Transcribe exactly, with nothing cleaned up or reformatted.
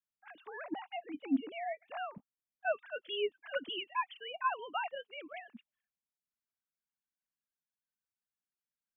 I told her about everything generic, so... Oh, cookies, cookies. Actually, I will buy those name brands.